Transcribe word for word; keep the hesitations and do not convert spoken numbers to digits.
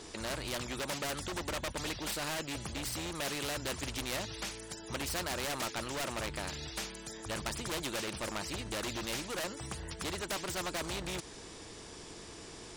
yang juga membantu beberapa pemilik usaha di D C, Maryland, dan Virginia mendesain area makan luar mereka. Dan pastinya juga ada informasi dari dunia hiburan. Jadi tetap bersama kami di